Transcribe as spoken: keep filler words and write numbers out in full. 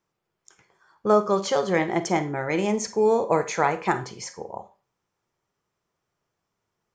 Local children attend Meridian School or Tri-County School.